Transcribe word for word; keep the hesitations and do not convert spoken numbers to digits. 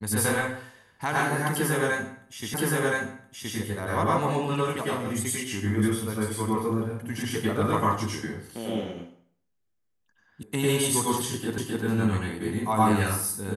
Mesela her herkese veren, şirkete veren şirketler var ama onların fiyatları yüksek çıkıyor. Biliyorsunuz trafik sigortaları bütün şirketlerde farklı çıkıyor. Hmm. En iyi sigorta şirketlerinden örnek vereyim. Allianz,